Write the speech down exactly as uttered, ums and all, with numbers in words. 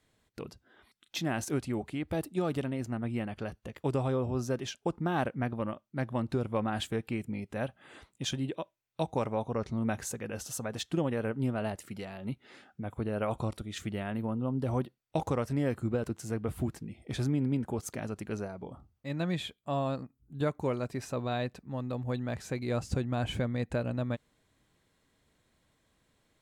Csinálsz öt jó képet, jaj, gyere, nézd már, meg ilyenek lettek. Odahajol hozzád, és ott már megvan, megvan törve a másfél-két méter, és hogy így akarva akaratlanul megszeged ezt a szabályt, és tudom, hogy erre nyilván lehet figyelni, meg hogy erre akartok is figyelni, gondolom, de hogy akarat nélkül bele tudsz ezekbe futni, és ez mind-mind kockázat igazából. Én nem is a gyakorlati szabályt mondom, hogy megszegi azt, hogy másfél méterre nem megy.